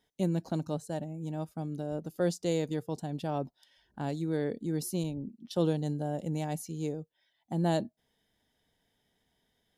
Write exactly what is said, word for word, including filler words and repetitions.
in the clinical setting. You know, from the, the first day of your full-time job, uh, you were you were seeing children in the in the I C U, and that